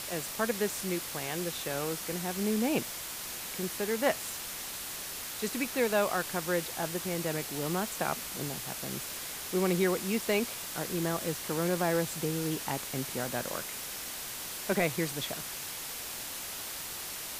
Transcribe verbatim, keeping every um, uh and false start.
As part of this new plan, the show is going to have a new name. Consider this. Just to be clear, though, our coverage of the pandemic will not stop when that happens. We want to hear what you think. Our email is coronavirusdaily at n p r dot org. Okay, here's the show.